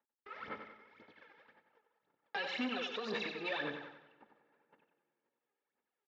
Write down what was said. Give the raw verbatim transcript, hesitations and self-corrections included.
Афина, что за фигня?